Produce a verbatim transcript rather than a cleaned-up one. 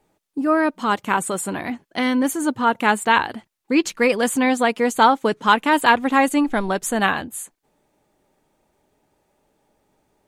You're a podcast listener, and this is a podcast ad. Reach great listeners like yourself with podcast advertising from Libsyn Ads.